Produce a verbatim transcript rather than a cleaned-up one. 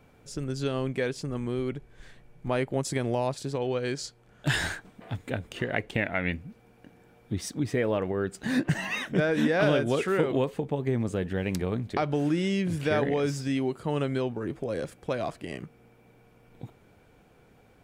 us in the zone, get us in the mood. Mike once again lost as always. I'm, I'm curious. I can't. I mean, we we say a lot of words. That, yeah, like, that's what true. Fo what football game was I dreading going to? I believe that was the Wacona Millbury playoff playoff game.